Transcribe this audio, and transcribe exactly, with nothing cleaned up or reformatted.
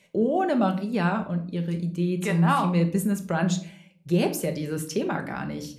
ohne Maria und ihre Idee zum genau. Female Business Brunch gäbe es ja dieses Thema gar nicht.